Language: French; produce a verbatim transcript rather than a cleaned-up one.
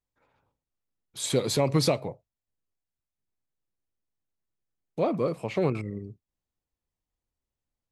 C'est c'est un peu ça, quoi. Ouais, bah ouais, franchement, je...